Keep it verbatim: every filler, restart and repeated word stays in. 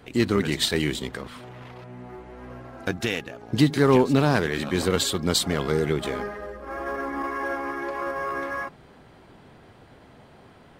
и других союзников. Гитлеру нравились безрассудно смелые люди.